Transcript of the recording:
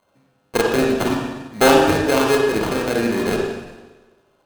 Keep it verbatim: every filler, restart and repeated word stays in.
പ്രത്യേകിച്ചും ബോംബെ സ്റ്റാമ്പ് സ്റ്റേഷനറിയിലൂടെ